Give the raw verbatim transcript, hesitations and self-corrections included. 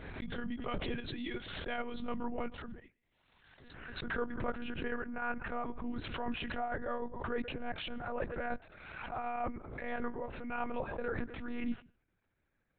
Kirby Bucket as a youth. That was number one for me. So Kirby Bucket was your favorite non-cub who was from Chicago. Great connection. I like that. Um, and a phenomenal hitter. Hit three eighty.